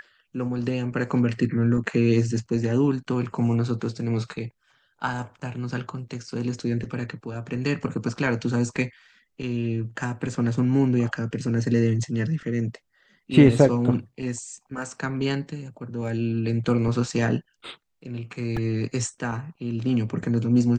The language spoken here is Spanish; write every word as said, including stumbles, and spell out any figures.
lo moldean para convertirlo en lo que es después de adulto, el cómo nosotros tenemos que adaptarnos al contexto del estudiante para que pueda aprender, porque pues claro, tú sabes que eh, cada persona es un mundo y a cada persona se le debe enseñar diferente. Sí, Y eso exacto. aún es más cambiante de acuerdo al entorno social en el que está el niño, porque no es lo mismo